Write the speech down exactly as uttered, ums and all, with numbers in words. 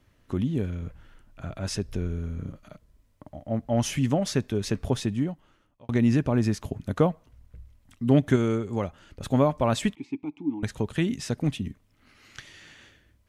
colis euh, à, à cette, euh, en, en suivant cette, cette procédure organisée par les escrocs. D'accord ? Donc euh, voilà, parce qu'on va voir par la suite que c'est pas tout dans l'escroquerie, ça continue.